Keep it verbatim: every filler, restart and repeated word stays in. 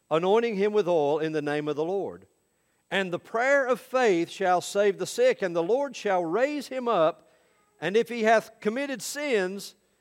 anointing him with oil in the name of the Lord. And the prayer of faith shall save the sick, and the Lord shall raise him up. And if he hath committed sins,